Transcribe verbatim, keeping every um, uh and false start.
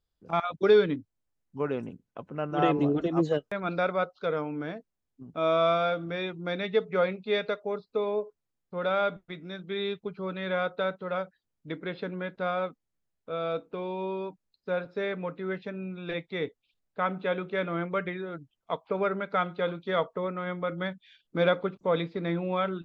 Good evening. Good evening. अपना good नाम? Evening. Good evening sir. Mandar बात कर रहा हूँ मैं। आ, मैं मैंने जब ज्वाइन किया था कोर्स तो थोड़ा बिजनेस भी कुछ हो नहीं रहा था, थोड़ा डिप्रेशन में था। आ, तो सर से मोटिवेशन लेके काम चालू किया। नवंबर अक्टूबर में काम चालू किया। अक्टूबर नवंबर में मेरा कुछ पॉलिसी नहीं हुआ,